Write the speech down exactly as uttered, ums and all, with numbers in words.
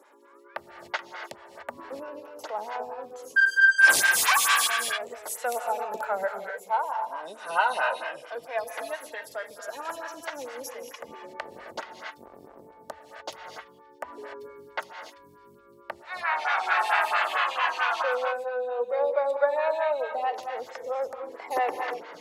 Clouds. It's so hot in the car. It's hot. It's hot. Okay, I'll see you at the church party because I want to listen to my music. Bro, bro, bro, bro, that is so heavy.